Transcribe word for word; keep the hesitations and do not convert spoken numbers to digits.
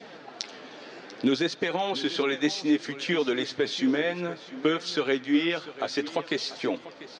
Nos espérances sur les destinées futures de l'espèce humaine peuvent se réduire à ces trois questions.